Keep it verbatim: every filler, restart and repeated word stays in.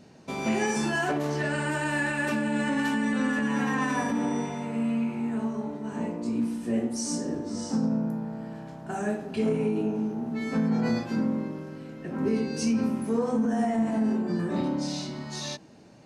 All my defenses are gained, a pitiful and